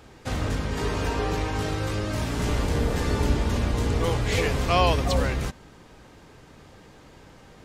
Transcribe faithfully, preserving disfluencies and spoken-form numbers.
Oh shit. Oh, that's right.